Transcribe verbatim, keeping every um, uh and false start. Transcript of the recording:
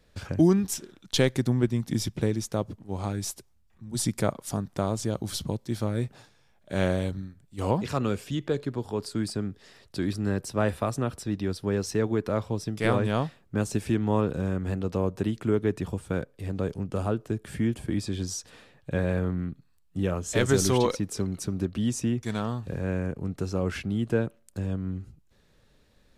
Okay. Und checkt unbedingt unsere Playlist ab, die heisst Musica Fantasia auf Spotify. Ähm, ja. Ich habe noch ein Feedback bekommen zu, unserem, zu unseren zwei Fasnachtsvideos, die ja sehr gut angekommen sind. Gerne, ja. Merci vielmals, ähm, habt ihr da reingeschaut. Ich hoffe, ihr habt euch unterhalten gefühlt. Für uns ist es ähm, ja, sehr, sehr so, lustig, zum, zum dabei sein, genau. äh, und das auch schneiden. Ähm,